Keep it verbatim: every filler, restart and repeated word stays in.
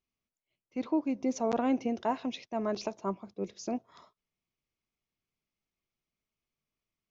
Тэрхүү хэдий Суваргын тэнд гайхамшигтай манжлах цамхагт үлгсэн.